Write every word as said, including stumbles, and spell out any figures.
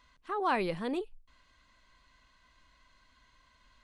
How are you, honey?